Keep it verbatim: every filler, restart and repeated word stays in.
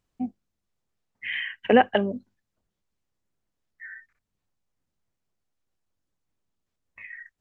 فلا الم...